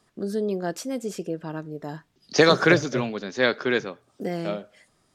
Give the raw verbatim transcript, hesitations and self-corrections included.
문수님과 친해지시길 바랍니다. 제가 그래서 들어온 거잖아요. 제가 그래서. 네. 어.